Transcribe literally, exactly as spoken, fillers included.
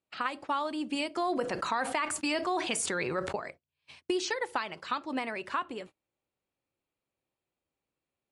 high-quality vehicle with a Carfax Vehicle History Report. Be sure to find a complimentary copy of